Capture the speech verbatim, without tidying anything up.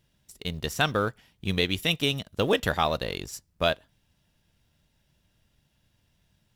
In December, you may be thinking the winter holidays, but